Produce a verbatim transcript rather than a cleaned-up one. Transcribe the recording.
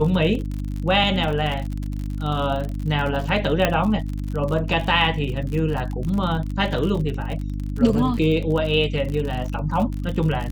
của Mỹ, qua nào là uh, nào là thái tử ra đón nè, rồi bên Qatar thì hình như là cũng uh, thái tử luôn thì phải, rồi Đúng bên rồi. kia u a e thì hình như là tổng thống. Nói chung là